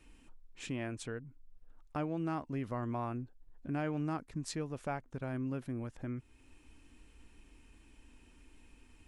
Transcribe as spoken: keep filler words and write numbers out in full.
She answered, "I will not leave Armand, and I will not conceal the fact that I am living with him."